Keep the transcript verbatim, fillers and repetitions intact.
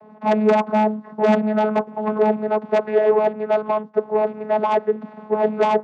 ومن الطبيعي ومن المنطق ومن العدل